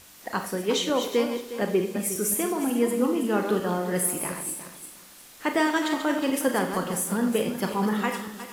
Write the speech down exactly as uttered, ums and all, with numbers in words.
افزایش یافته و به بیست و سه ممیز دو میلیارد دلار رسیده است. حداقل چهار کلیسا در پاکستان به اتهام حجم